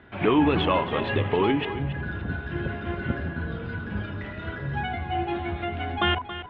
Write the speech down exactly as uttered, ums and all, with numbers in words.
Duas horas depois...